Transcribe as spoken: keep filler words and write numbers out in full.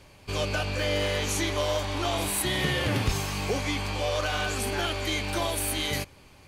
Da tre život nosi, uvijek moraš znati ko si.